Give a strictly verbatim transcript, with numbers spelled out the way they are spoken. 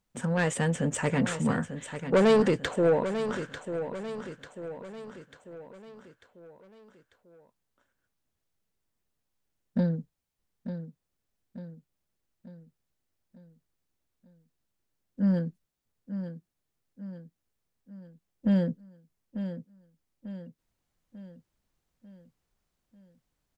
层外三层才敢出门，我累又得拖，我累又得拖，我累又得拖，我累又得拖，我累又得拖，我累又得拖。嗯嗯嗯嗯嗯嗯嗯嗯嗯嗯嗯嗯嗯嗯嗯嗯